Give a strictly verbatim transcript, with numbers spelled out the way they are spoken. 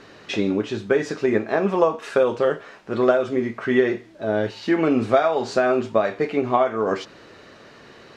machine, which is basically an envelope filter that allows me to create uh, human vowel sounds by picking harder or